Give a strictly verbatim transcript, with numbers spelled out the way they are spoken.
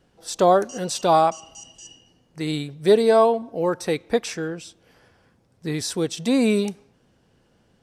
start and stop the video or take pictures. The switch D